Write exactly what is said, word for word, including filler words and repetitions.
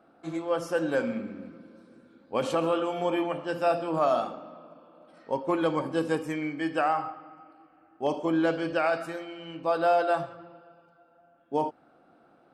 وسلم وشر الأمور محدثاتها وكل محدثة بدعة وكل بدعة ضلالة